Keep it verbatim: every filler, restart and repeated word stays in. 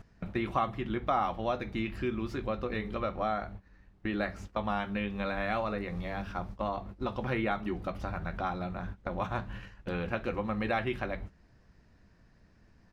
ตีความผิดหรือเปล่าเพราะว่าตะกี้คือรู้สึกว่าตัวเองก็แบบว่ารีแลกซ์ประมาณนึงแล้วอะไรอย่างเงี้ยครับก็เราก็พยายามอยู่กับสถานการณ์แล้วนะแต่ว่าเออถ้าเกิดว่ามันไม่ได้ที่คาแรค